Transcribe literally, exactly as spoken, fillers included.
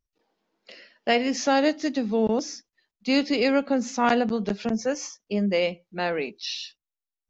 They decided to divorce due to irreconcilable differences in their marriage.